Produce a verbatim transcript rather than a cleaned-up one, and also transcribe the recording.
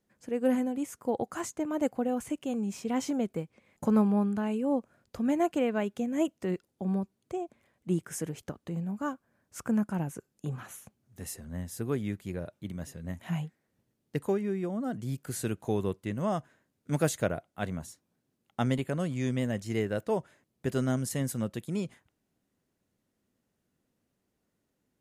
それぐらいのリスクを冒してまでこれを世間に知らしめて、この問題を止めなければいけないと思ってリークする人というのが少なからずいます。ですよね。すごい勇気がいりますよね。はい。で、こういうようなリークする行動っていうのは昔からあります。アメリカの有名な事例だと、ベトナム戦争の時に